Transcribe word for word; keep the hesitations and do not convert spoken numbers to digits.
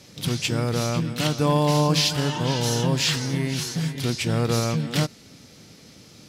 تو کرم نداشته باشی، تو کرم نداشته